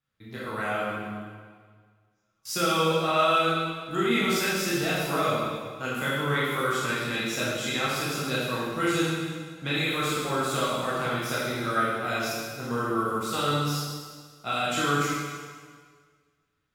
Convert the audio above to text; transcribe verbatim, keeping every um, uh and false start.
around. So, uh, Rudy was sentenced to death row on February first, nineteen ninety-seven. She now sits on death row in prison. Many of her supporters still have a hard time accepting her as the murderer of her sons. Uh, George